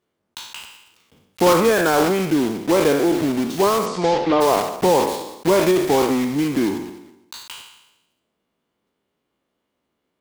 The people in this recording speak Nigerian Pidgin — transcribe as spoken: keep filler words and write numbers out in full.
For here na window wey dem open with one small flower pot wey dey for the window.